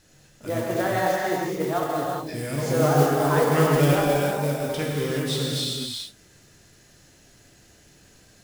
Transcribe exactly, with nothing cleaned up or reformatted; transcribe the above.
Yeah, because I asked if you could help me. Yeah, I don't, so remember, I, I don't remember that, that, that particular instance.